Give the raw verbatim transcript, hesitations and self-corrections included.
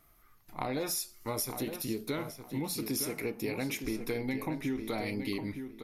Alles, was er diktierte, musste die Sekretärin später in den Computer eingeben.